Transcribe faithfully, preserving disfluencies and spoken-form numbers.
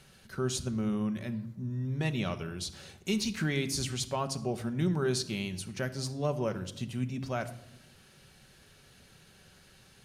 Curse of the Moon, and many others, Inti Creates is responsible for numerous games which act as love letters to two D platforms.